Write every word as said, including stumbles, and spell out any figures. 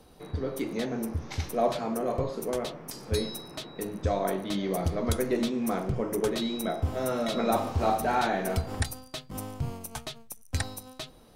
ธุรกิจเนี้ยมันเราทำแล้วเราก็รู้สึกว่าแบบเฮ้ย enjoy ดีว่ะแล้วมันก็จะยิ่งมันคนดูก็จะยิ่งแบบมันรับรับได้นะ